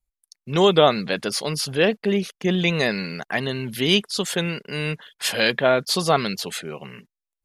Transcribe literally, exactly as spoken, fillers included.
Nur dann wird es uns wirklich gelingen, einen Weg zu finden, Völker zusammenzuführen.